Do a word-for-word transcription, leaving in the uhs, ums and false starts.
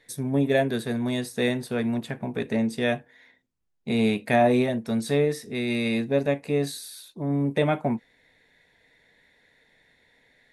es muy grande, o sea, es muy extenso, hay mucha competencia eh, cada día, entonces eh, es verdad que es un tema